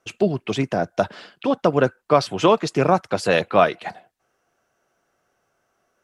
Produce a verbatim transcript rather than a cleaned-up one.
puhuttu sitä, että tuottavuuden kasvu, se oikeasti ratkaisee kaiken.